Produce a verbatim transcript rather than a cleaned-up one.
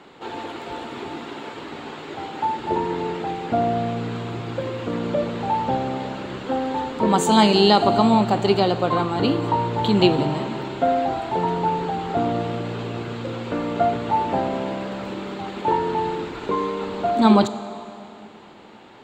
இப்போ மசாலா எல்லா பக்கமும் கத்திரிக்காயில் படுற மாதிரி கிண்டி விடுங்க. நம்ம